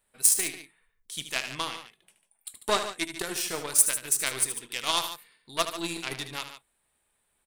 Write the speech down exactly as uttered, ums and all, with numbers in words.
the state. Keep that in mind. But it does show us that this guy was able to get off. Luckily, I did not